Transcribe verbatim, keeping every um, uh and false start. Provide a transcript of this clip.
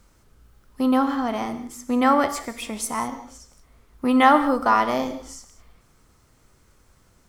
We know how it ends. We know what Scripture says. We know who God is.